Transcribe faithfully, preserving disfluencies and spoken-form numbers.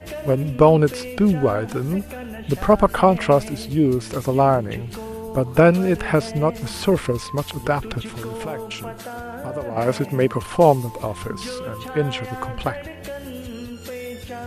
When bonnets do widen, the proper contrast is used as a lining, but then it has not a surface much adapted for reflection, otherwise it may perform that office and injure the complexion.